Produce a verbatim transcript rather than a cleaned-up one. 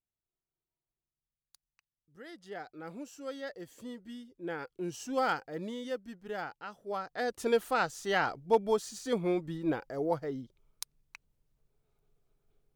Bridge a n'ahosuo yɛ efi bi na nsuo a ani yɛ bibire a ahoa ɛtene fa ase a bobo sisi ho bi na ɛwɔ ha yi.